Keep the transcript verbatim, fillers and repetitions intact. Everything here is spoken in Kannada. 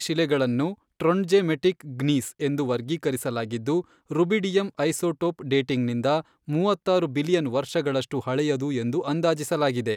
ಶಿಲೆಗಳನ್ನು ಟ್ರೊಂಡ್ಜೆಮೆಟಿಕ್ ಗ್ನೀಸ್ ಎಂದು ವರ್ಗೀಕರಿಸಲಾಗಿದ್ದು, ರುಬಿಡಿಯಮ್ ಐಸೋಟೋಪ್ ಡೇಟಿಂಗ್ನಿಂದ ಮೂವತ್ತಾರು ಬಿಲಿಯನ್ ವರ್ಷಗಳಷ್ಟು ಹಳೆಯದು ಎಂದು ಅಂದಾಜಿಸಲಾಗಿದೆ.